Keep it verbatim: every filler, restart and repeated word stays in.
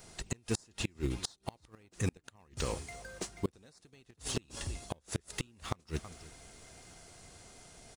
intercity routes operate in the corridor with an estimated fleet of fifteen hundred.